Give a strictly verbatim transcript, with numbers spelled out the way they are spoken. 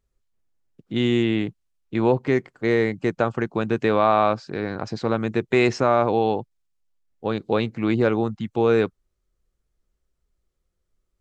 Y, y vos, ¿qué, qué, qué tan frecuente te vas? Eh, ¿haces solamente pesas o, o, o incluís algún tipo de